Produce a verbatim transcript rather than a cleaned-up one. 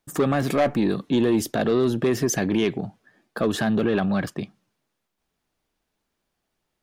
fue más rápido y le disparó dos veces a Griego, causándole la muerte.